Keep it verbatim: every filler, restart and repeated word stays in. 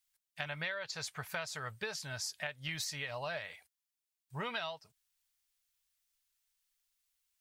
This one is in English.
an emeritus professor of business at U C L A. Rumelt